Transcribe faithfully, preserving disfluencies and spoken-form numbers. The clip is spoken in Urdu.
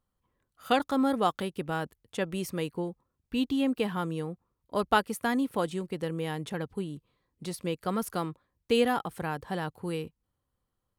خڑقمر واقعے کے بعد چبیس مئی کو پی ٹی ایم کے حامیوں اور پاکستانی فوجیوں کے درمیان جھڑپ ہوئی جس میں کم از کم تیرہ افراد ہلاک ہوئے ۔